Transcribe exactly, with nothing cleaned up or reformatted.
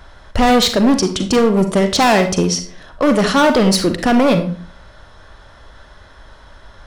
Parish committee to deal with their charities. Oh, the Hardens would come in.